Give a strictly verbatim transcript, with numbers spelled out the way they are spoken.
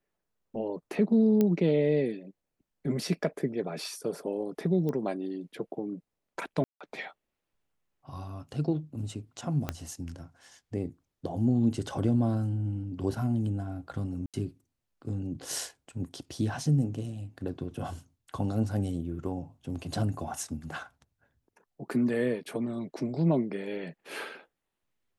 어, 태국의 음식 같은 게 맛있어서 태국으로 많이 조금 갔던 것 같아요. 아, 태국 음식 참 맛있습니다. 근데 너무 이제 저렴한 노상이나 그런 음식은 좀 기피하시는 게 그래도 좀 건강상의 이유로 좀 괜찮을 것 같습니다. 어, 근데 저는 궁금한 게